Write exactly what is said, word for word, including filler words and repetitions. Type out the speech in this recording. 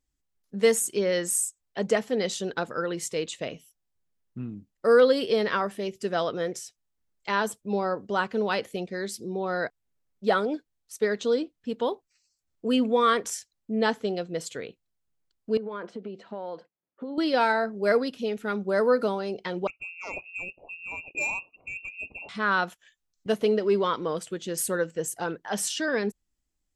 this is a definition of early stage faith. Hmm. Early in our faith development, as more black and white thinkers, more young spiritually people, we want nothing of mystery. We want to be told who we are, where we came from, where we're going, and what have the thing that we want most, which is sort of this um, assurance